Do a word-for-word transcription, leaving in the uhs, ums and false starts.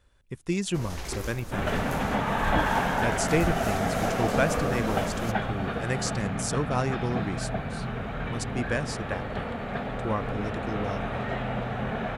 If these remarks have any foundation, that state of things which will best enable us to improve and extend so valuable a resource must be best adapted to our political welfare.